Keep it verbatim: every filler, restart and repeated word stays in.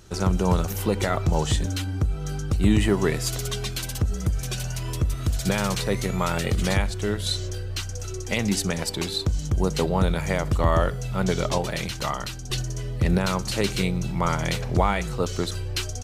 As I'm doing a flick out motion. Use your wrist. Now I'm taking my masters, Andes masters, with the one and a half guard under the O A guard. And now I'm taking my wide clippers